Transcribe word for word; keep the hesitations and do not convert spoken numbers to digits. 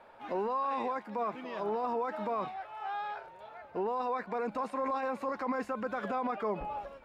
الله أكبر الله أكبر الله أكبر. انتصروا، الله ينصركم ويثبت أقدامكم.